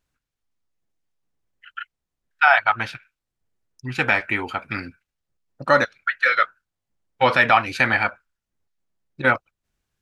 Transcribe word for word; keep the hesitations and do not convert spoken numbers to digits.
ใช่ครับไม่ใช่ไม่ใช่แบร์กริลครับอืมแล้วก็เดี๋ยวไปเจอกับโพไซดอนอีกใช่ไหมครับเดี๋ยว